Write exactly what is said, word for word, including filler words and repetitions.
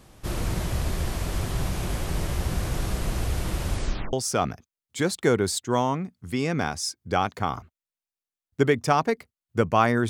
Summit. Just go to strong V M S dot com. The big topic? The buyer's